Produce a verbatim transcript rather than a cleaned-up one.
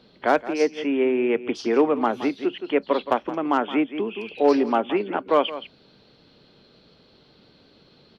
Κάτι έτσι επιχειρούμε μαζί τους και προσπαθούμε μαζί τους, όλοι μαζί, να, προσ...